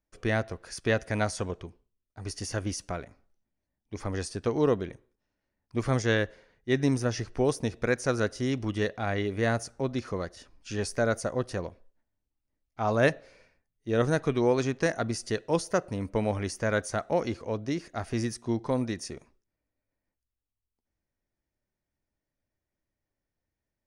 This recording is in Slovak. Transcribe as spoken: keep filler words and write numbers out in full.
v piatok, z piatka na sobotu, aby ste sa vyspali. Dúfam, že ste to urobili. Dúfam, že jedným z vašich pôstnych predsavzatí bude aj viac oddychovať, čiže starať sa o telo. Ale je rovnako dôležité, aby ste ostatným pomohli starať sa o ich oddych a fyzickú kondíciu.